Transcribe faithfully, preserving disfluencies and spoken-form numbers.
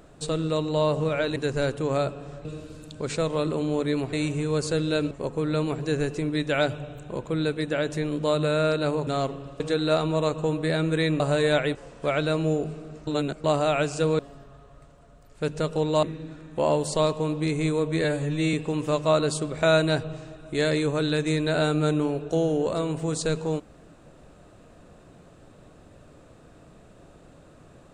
صلى الله عليه محدثاتها وشر الأمور محدثاتها وسلم وكل محدثة بدعة وكل بدعة ضلالة ونار. جل أمركم بأمر الله يا عباد واعلموا الله عز وجل فاتقوا الله وأوصاكم به وبأهليكم فقال سبحانه يا أيها الذين آمنوا قوا أنفسكم